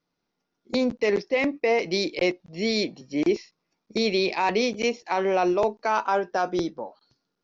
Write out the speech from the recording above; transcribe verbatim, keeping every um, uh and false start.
Intertempe li edziĝis, ili aliĝis al la loka alta vivo.